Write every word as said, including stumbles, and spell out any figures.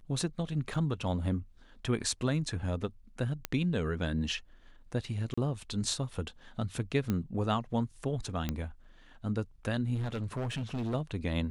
Was it not incumbent on him to explain to her that there had been no revenge, that he had loved and suffered and forgiven without one thought of anger, and that then he had unfortunately loved again,